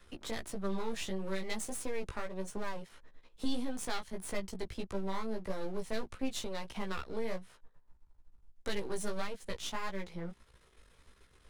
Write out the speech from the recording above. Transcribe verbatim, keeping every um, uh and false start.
jets of emotion were a necessary part of his life. He himself had said to the people long ago, "Without preaching I cannot live." But it was a life that shattered him.